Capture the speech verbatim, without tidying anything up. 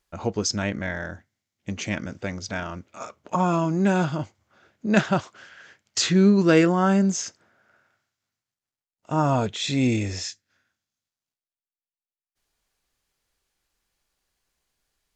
a hopeless nightmare enchantment things down. Uh, oh no, no, two ley lines. Oh jeez.